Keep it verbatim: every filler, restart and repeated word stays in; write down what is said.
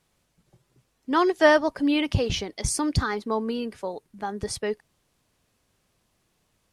Non-verbal communication is sometimes more meaningful than the spoken word.